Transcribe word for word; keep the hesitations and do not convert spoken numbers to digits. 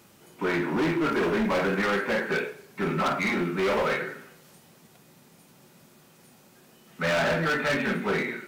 Please leave the building by the nearest exit. Do not use the elevator. May I have your attention, please?